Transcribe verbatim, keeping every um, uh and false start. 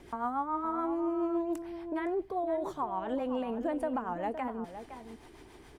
อ๋องั้นกูขอเล็งๆเพื่อนเจ้าบ่าวแล้วกัน